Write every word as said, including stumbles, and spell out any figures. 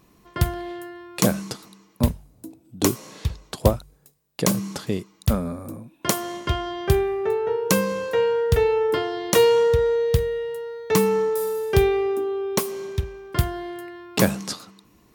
quatre. un, deux, trois, quatre et un. quatre.